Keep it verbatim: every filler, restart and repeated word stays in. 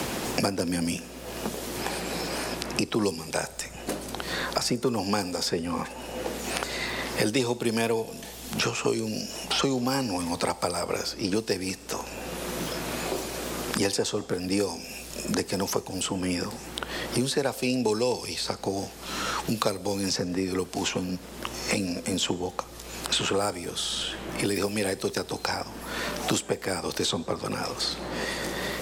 mándame a mí. Y tú lo mandaste. Así tú nos mandas, Señor. Él dijo primero, yo soy, un, soy humano, en otras palabras, y yo te he visto. Y él se sorprendió de que no fue consumido. Y un serafín voló y sacó un carbón encendido y lo puso en, en, en su boca, en sus labios. Y le dijo, mira, esto te ha tocado. Tus pecados te son perdonados.